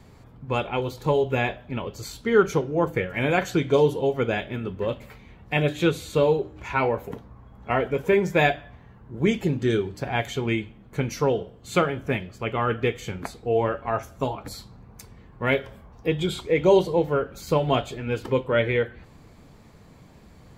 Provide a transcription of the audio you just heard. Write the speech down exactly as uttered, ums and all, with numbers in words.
but I was told that, you know, it's a spiritual warfare, and it actually goes over that in the book, and it's just so powerful. All right, the things that we can do to actually control certain things, like our addictions or our thoughts, right? It just, it goes over so much in this book right here.